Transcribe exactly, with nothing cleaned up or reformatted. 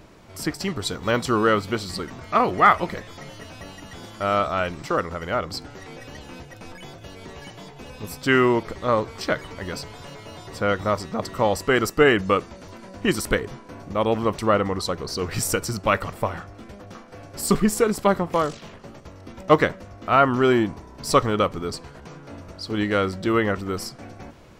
sixteen percent. Lancer aroused viciously. Oh, wow, okay. Uh, I'm sure I don't have any items. Let's do... Oh, check, I guess. Check, not to, not to call a spade a spade, but he's a spade. Not old enough to ride a motorcycle, so he sets his bike on fire. So he set his bike on fire. Okay, I'm really sucking it up at this. So what are you guys doing after this?